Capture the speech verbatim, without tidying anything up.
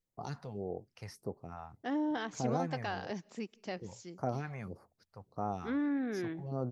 あとを消すとか、うん、あ、指紋と鏡を、かついちゃうそうし。鏡を拭くとうか、そこん。の